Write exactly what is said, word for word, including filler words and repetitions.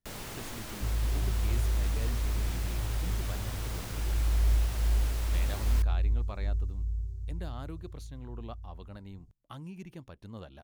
Facility ഒരു case കൈകാര്യം ചെയ്യുന്ന രീതി എനിക്ക് വല്ലാതെ തോന്നുന്നു. നേരാവണ്ണം കാര്യങ്ങൾ പറയാത്തതും എന്റെ ആരോഗ്യ പ്രശ്നങ്ങളോടുള്ള അവഗണനയും അംഗീകരിക്കാൻ പറ്റുന്നതല്ല.